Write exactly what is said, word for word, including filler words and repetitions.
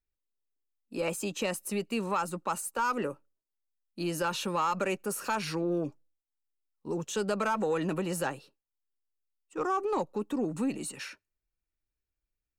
Я сейчас цветы в вазу поставлю и за шваброй-то схожу. Лучше добровольно вылезай. Все равно к утру вылезешь.